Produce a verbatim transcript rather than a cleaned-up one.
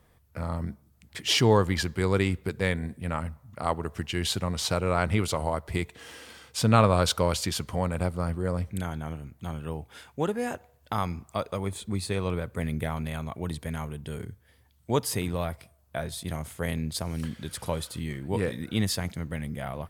um, sure of his ability, but then, you know, able to produce it on a Saturday, and he was a high pick. So none of those guys disappointed, have they, really? No, none of them, none at all. What about, um, we we see a lot about Brendan Gale now and like what he's been able to do. What's he like as, you know, a friend, someone that's close to you? What, yeah. Inner sanctum of Brendan Gale, like